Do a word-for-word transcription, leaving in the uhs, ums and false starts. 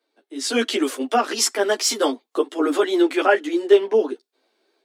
Et ceux qui le font pas risquent un accident, comme pour le vol inaugural du Hindenburg.